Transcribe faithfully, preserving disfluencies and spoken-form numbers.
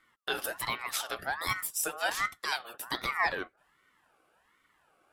Это требующий документ содержит память договора.